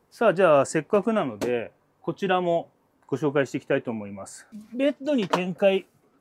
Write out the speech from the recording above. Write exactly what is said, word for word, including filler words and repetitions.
さあ、じゃあせっかくなのでこちらもご紹介していきたいと思います。ベッドに展開